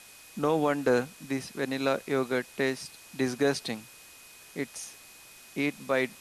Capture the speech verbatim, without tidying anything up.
No wonder this vanilla yogurt tastes disgusting. It's eat by